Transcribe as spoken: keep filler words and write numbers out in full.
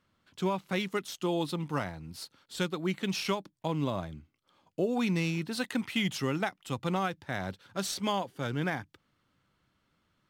to our favourite stores and brands so that we can shop online. All we need is a computer, a laptop, an iPad, a smartphone, an app.